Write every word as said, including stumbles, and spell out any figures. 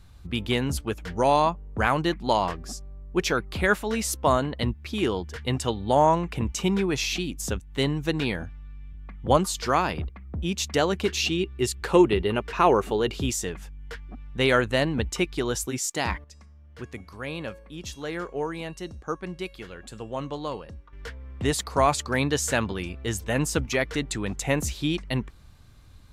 begins with raw, rounded logs, which are carefully spun and peeled into long, continuous sheets of thin veneer. Once dried, each delicate sheet is coated in a powerful adhesive. They are then meticulously stacked, with the grain of each layer oriented perpendicular to the one below it. This cross-grained assembly is then subjected to intense heat and